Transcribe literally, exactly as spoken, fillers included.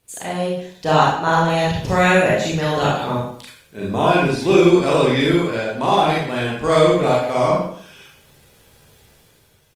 a dot mylandpro at gmail dot com. And mine is Lou, L O U, at my land pro dot com.